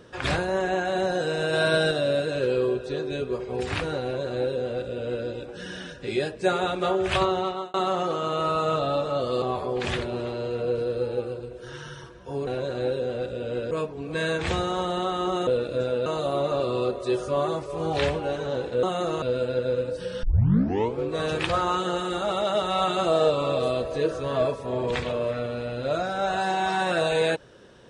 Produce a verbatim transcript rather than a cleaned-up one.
وتذبحونا يتامى وماعونا ربنا ما تخافونا ربنا ما تخافونا